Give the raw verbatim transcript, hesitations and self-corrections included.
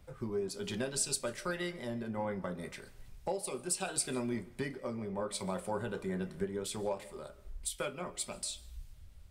who is a geneticist by training and annoying by nature. Also, this hat is going to leave big ugly marks on my forehead at the end of the video, so watch for that. Spared no expense.